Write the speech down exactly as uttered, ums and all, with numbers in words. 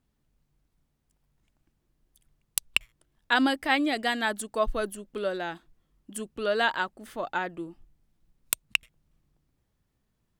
Ame kae nye Ghana dukɔ ƒe dukplɔla? Dukplɔla Akufo-Addo.